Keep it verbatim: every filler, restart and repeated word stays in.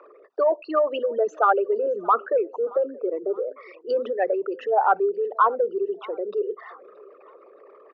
டோக்கியோவில் உள்ள சாலைகளில் மக்கள் கூட்டம் திரண்டது. இன்று நடைபெற்ற அபேவில் அந்த இறுதிச் சடங்கில்